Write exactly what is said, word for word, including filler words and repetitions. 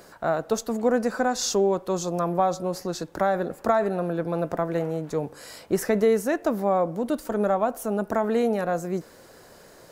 То, что в городе хорошо, тоже нам важно услышать, правиль, в правильном ли мы направлении идем. Исходя из этого, будут формироваться направления развития.